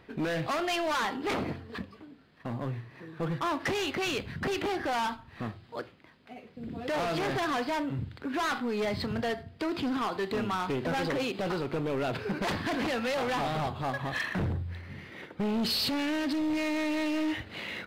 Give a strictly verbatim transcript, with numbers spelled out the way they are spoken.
네. Only one. 어, 오케이. 오케이. 어, 可以可以可以配合。嗯。我。对 ，Jason 好像 rap 也什么的都挺好的，对吗？对，但这首但这首歌没有 rap。对，没有 rap。好好好好。微下着夜，